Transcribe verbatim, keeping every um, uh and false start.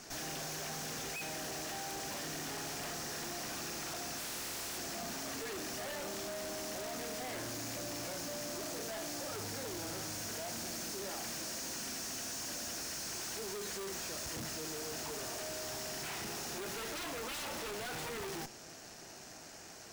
If they come around, then that's where